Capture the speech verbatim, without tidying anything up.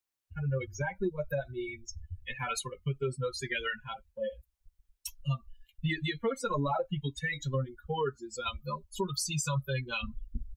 kind of know exactly what that means and how to sort of put those notes together and how to play it. Um, the, the approach that a lot of people take to learning chords is um, they'll sort of see something um,